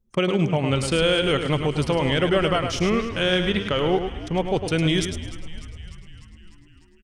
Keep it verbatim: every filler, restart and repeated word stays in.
For en omfavnelse Løken har fått i Stavanger, og Bjarne Berntsen eh, virker jo som har fått en ny